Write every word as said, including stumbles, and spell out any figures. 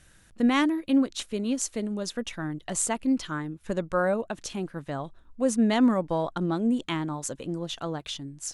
The manner in which Phineas Finn was returned a second time for the borough of Tankerville was memorable among the annals of English elections.